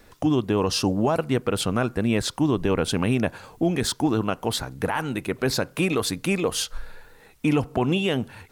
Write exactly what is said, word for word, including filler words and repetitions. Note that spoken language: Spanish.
escudos de oro. Su guardia personal tenía escudos de oro. Se imagina, un escudo es una cosa grande que pesa kilos y kilos. Y los ponían